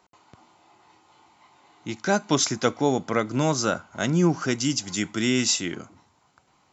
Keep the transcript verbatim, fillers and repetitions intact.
и как после такого прогноза они уходить в депрессию